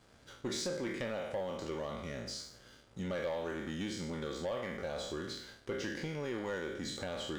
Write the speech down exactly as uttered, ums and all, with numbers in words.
which simply cannot fall into the wrong hands. You might already be using Windows login passwords, but you're keenly aware that these passwords